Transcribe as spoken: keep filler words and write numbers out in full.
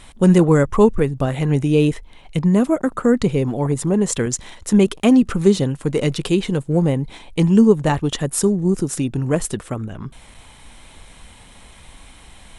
When they were appropriated by Henry the eighth, it never occurred to him or his ministers to make any provision for the education of women in lieu of that which had so ruthlessly been wrested from them.